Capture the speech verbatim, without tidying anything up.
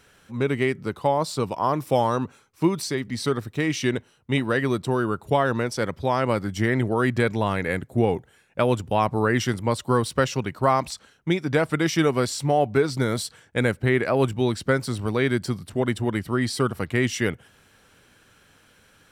mitigate the costs of on-farm food safety certification, meet regulatory requirements, and apply by the January deadline, end quote. Eligible operations must grow specialty crops, meet the definition of a small business, and have paid eligible expenses related to the twenty twenty-three certification.